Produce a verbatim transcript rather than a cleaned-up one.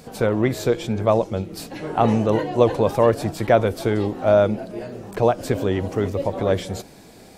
To research and development and the local authority together to um, collectively improve the populations.